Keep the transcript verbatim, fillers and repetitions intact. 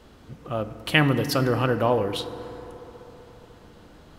a camera that's under a hundred dollars,